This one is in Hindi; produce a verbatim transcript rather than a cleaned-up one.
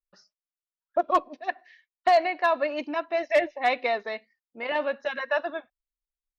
मैंने कहा भाई इतना पेशेंस है कैसे। मेरा बच्चा रहता तो मैं